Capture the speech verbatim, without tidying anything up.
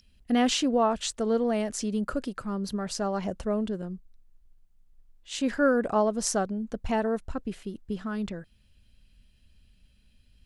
and as she watched the little ants eating cookie crumbs Marcella had thrown to them, she heard all of a sudden the patter of puppy feet behind her.